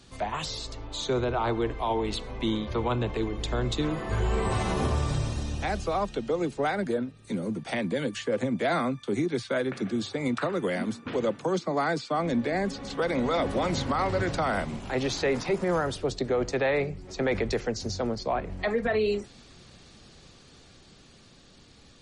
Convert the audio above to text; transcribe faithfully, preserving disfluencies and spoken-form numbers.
fast so that I would always be the one that they would turn to. Hats off to Billy Flanagan. You know, the pandemic shut him down, so he decided to do singing telegrams with a personalized song and dance, spreading love one smile at a time. I just say, take me where I'm supposed to go today to make a difference in someone's life. Everybody